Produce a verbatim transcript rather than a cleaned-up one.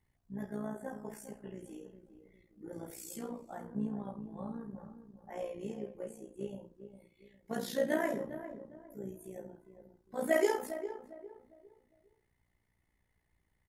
На глазах у всех людей было все одним обманом, а я верю по сей день. Поджидаю, то и дело. Позовет,